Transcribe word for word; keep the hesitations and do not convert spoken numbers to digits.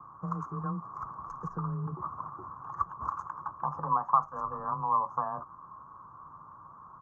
Hey, Tito. It's annoying. I was hitting my coffee earlier. I'm a little sad.